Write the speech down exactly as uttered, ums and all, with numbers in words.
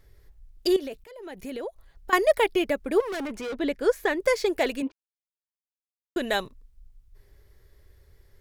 ఈ లెక్కల మధ్యలో, పన్ను కట్టేటప్పుడు మన జేబులకు సంతోషం కలిగించే విషయాన్ని ఎంచుకున్నాం!